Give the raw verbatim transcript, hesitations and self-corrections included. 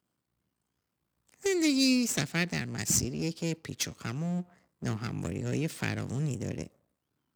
زندگی سفر در مسیریه که پیچ و خم و ناهمواری‌های فراوانی داره.